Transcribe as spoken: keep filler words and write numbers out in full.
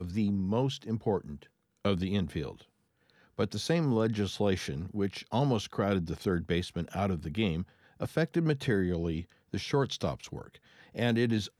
the most important of the infield. But the same legislation, which almost crowded the third baseman out of the game, affected materially the shortstop's work, and it is